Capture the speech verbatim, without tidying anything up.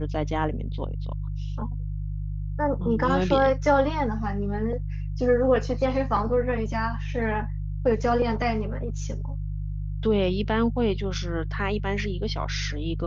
是在家里面做一做。哦，那你刚刚说教练的话，嗯、你们就是如果去健身房做热瑜伽，是会有教练带你们一起吗？对，一般会就是他一般是一个小时一个。